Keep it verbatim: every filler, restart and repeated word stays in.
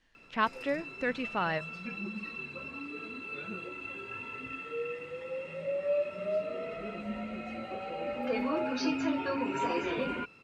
Chapter thirty-five. 대구 도시철도 공사에서는